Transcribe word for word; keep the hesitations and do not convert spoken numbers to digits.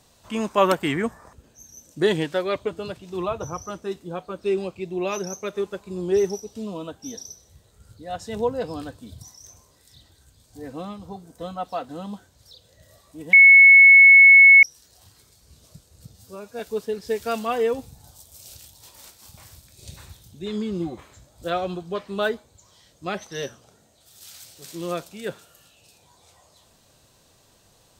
Aqui um pausa aqui, viu? Bem, gente, agora plantando aqui do lado, já plantei, já plantei um aqui do lado, já plantei outro aqui no meio, vou continuando aqui, ó. E assim vou levando aqui. Levando, vou botando a padama. E vem. Qualquer coisa, se ele secar mais, eu diminuo. Eu boto mais, mais terra. Continuo aqui, ó.